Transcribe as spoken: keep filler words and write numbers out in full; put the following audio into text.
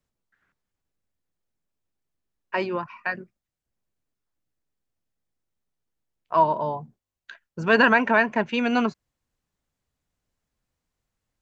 ايوه حلو. اه اه. سبايدر مان كمان كان فيه منه